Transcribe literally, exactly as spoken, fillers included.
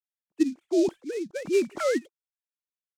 Force me, you